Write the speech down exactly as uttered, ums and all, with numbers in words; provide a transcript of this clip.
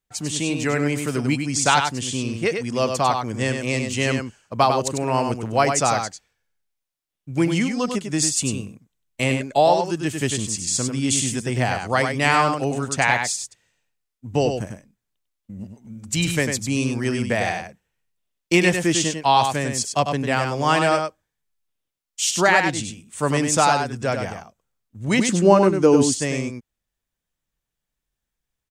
Machine joining me for the weekly Sox Machine hit. We love talking with him and Jim about what's going on with the White Sox. When you look at this team and all of the deficiencies, some of the issues that they have right now, an overtaxed bullpen, defense being really bad, inefficient offense up and down the lineup, strategy from inside of the dugout. Which one of those things